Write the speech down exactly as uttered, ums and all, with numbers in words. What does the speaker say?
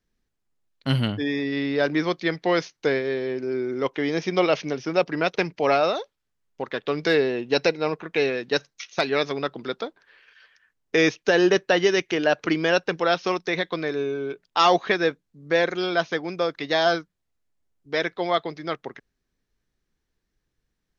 Ujú. Y al mismo tiempo, este, lo que viene siendo la finalización de la primera temporada, porque actualmente ya terminaron, creo que ya salió la segunda completa. Está el detalle de que la primera temporada solo te deja con el auge de ver la segunda, que ya ver cómo va a continuar, porque